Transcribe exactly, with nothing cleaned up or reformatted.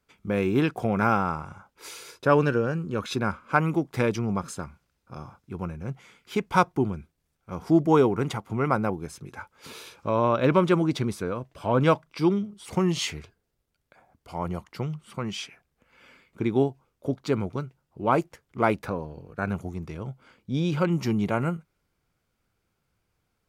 매일 코나. 자, 오늘은 역시나 한국대중음악상 어, 이번에는 힙합 부문 어, 후보에 오른 작품을 만나보겠습니다. 어, 앨범 제목이 재밌어요. 번역 중 손실. 번역 중 손실. 그리고 곡 제목은 White Lighter라는 곡인데요. 이현준이라는